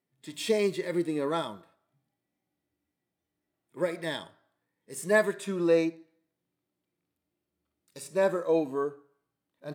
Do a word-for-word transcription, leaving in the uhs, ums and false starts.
to change everything around. Right now. It's never too late. It's never over.